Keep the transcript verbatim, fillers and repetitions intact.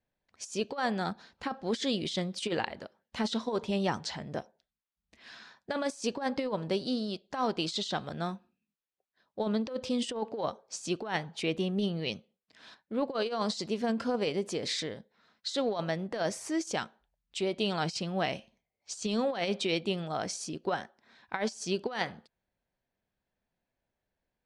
习惯呢，它不是与生俱来的，它是后天养成的。那么习惯对我们的意义到底是什么呢？我们都听说过习惯决定命运。如果用史蒂芬·科维的解释，是我们的思想决定了行为，行为决定了习惯，而习惯